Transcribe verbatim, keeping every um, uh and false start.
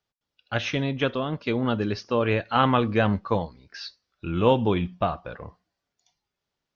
Ha sceneggiato anche una delle storie Amalgam Comics, "Lobo il papero".